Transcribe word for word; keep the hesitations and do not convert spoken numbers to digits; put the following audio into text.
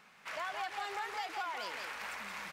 That'll be a fun birthday party.